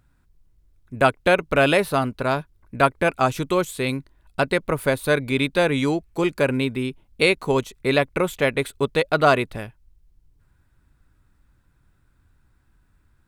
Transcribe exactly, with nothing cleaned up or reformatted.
Doctor ਪ੍ਰਲਯ ਸਾਂਤਰਾ, doctor Ashutosh Singh ਅਤੇ professor Giridhar you Kulkarni ਦੀ ਇਹ ਖੋਜ ਇਲੈਕਟ੍ਰੋਸਟੈਟਿਕਸ ਉੱਤੇ ਅਧਾਰਿਤ ਹੈ।